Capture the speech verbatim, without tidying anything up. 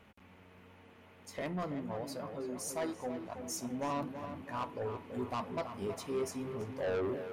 請問我想去西貢銀線灣文甲路要搭乜嘢車先去到